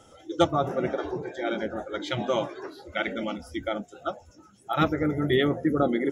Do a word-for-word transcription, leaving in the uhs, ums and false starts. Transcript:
యుద్ధ ప్రాతిపదికన పూర్తి చేయాలనేటువంటి లక్ష్యంతో కార్యక్రమానికి శ్రీకారం చుట్టాం. అర్హత కలిగి ఉండి ఏ వ్యక్తి కూడా మిగిలి